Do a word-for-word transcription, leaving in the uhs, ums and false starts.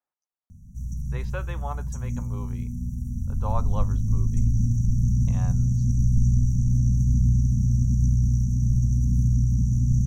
they said they wanted to make a movie, a dog lovers movie, and